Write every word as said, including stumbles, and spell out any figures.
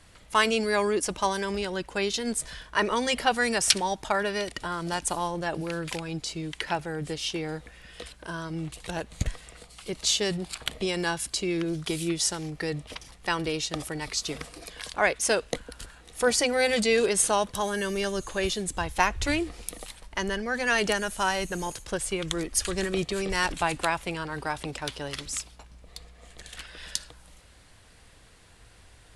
Finding real roots of polynomial equations. I'm only covering a small part of it. Um, that's all that we're going to cover this year. Um, but it should be enough to give you some good foundation for next year. All right, so first thing we're going to do is solve polynomial equations by factoring. And then we're going to identify the multiplicity of roots. We're going to be doing that by graphing on our graphing calculators.